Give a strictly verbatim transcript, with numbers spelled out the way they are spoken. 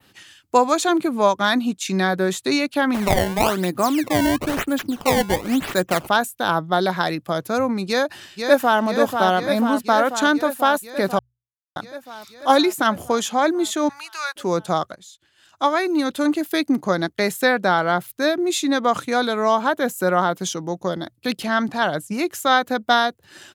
باباشم که واقعا هیچی نداشته یکم این با اون رو نگاه میکنه، چشمش میخوره به این سه تا فصل اول هری پاتر رو میگه بفرما دخترم امروز برات چند تا فصل کتاب. آلیس هم خوشحال میشه و میدوه تو اتاقش. آقای نیوتن که فکر میکنه قیصر در رفته میشینه با خیال راحت استراحتشو بکنه که کمتر از یک ساعت بعد